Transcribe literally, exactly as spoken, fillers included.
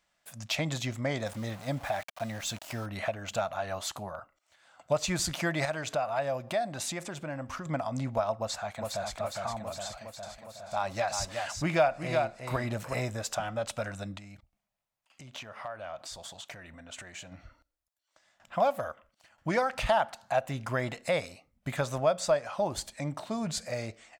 the changes you've made have made an impact on your security headers dot i o score. Let's use security headers dot i o again to see if there's been an improvement on the Wild West Hackensack dot com website. Ah, yes. Uh, yes. We got we a got grade of A this time. That's better than D. Eat your heart out, Social Security Administration. However, we are capped at the grade A because the website host includes a